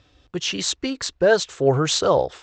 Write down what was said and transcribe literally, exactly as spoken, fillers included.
but she speaks best for herself.